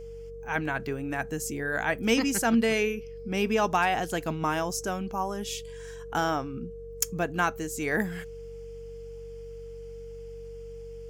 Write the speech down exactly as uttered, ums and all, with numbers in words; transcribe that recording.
I'm not doing that this year. I maybe someday, maybe I'll buy it as like a milestone polish, um, but not this year.